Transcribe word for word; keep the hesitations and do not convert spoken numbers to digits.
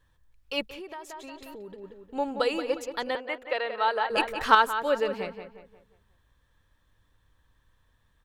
ਇੱਥੇ ਦਾ street food Mumbai ਵਿੱਚ ਅਨੰਦਿਤ ਕਰਨ ਵਾਲਾ ਇੱਕ ਖ਼ਾਸ ਭੋਜਨ ਹੈ।